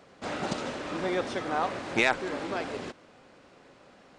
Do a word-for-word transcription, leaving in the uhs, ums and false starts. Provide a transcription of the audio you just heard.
You think you'll chicken out? Yeah.